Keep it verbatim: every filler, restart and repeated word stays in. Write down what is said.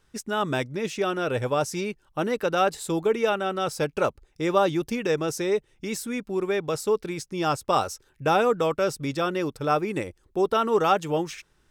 ગ્રીસના મેગ્નેશિયાના રહેવાસી અને કદાચ સોગડિયાનાના સેટ્રપ એવા યુથિડેમસે ઈસવી પૂર્વે બસો ત્રીસની આસપાસ ડાયોડોટસ બીજાને ઉથલાવીને પોતાનો રાજવંશ